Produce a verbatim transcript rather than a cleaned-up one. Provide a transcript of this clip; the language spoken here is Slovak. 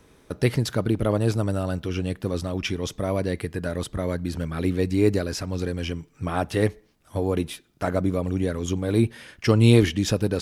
Technická príprava neznamená len to, že niekto vás naučí rozprávať, aj keď teda rozprávať by sme mali vedieť, ale samozrejme, že máte hovoriť tak, aby vám ľudia rozumeli, čo nie vždy sa teda